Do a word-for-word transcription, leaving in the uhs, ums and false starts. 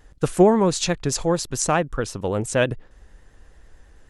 The foremost checked his horse beside Percival and said,